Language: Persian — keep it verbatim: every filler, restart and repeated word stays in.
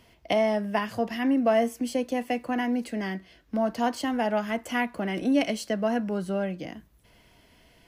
و خب همین باعث میشه که فکر کنن میتونن معتاد شن و راحت ترک کنن. این یه اشتباه بزرگه.